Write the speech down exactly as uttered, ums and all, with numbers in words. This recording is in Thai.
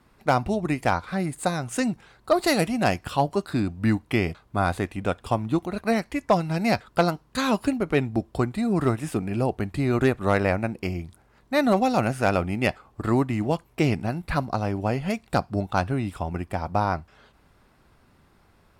ตามผู้บริจาคให้สร้างซึ่งก็ไม่ใช่ใครที่ไหนเขาก็คือบิลเกตมาเศรษฐี .com ยุคแรกๆที่ตอนนั้นเนี่ยกำลังก้าวขึ้นไปเป็นบุคคลที่รวยที่สุดในโลกเป็นที่เรียบร้อยแล้วนั่นเองแน่นอนว่าเหล่านักศึกษาเหล่านี้เนี่ยรู้ดีว่าเกตนั้นทำอะไรไว้ให้กับวงการเทคโนโลยีของอเมริกาบ้าง